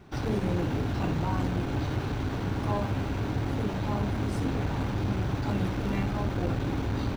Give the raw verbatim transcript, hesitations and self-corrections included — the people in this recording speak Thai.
คือผ่อนบ้านก็คุณพ่อคุณเสียตอนนี้คุณแม่ก็ป่วย